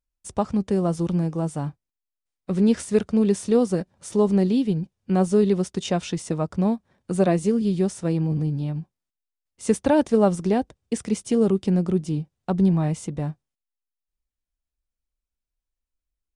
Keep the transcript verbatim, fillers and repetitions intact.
спахнутые лазурные глаза. В них сверкнули слезы, словно ливень, назойливо стучавшийся в окно, заразил ее своим унынием. Сестра отвела взгляд и скрестила руки на груди, обнимая себя.